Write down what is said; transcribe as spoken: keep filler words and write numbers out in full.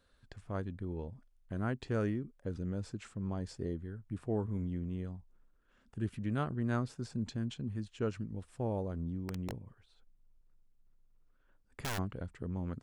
to fight a duel. And I tell you, as a message from my Savior, before whom you kneel, that if you do not renounce this intention, his judgment will fall on you and yours. The Count, after a moment,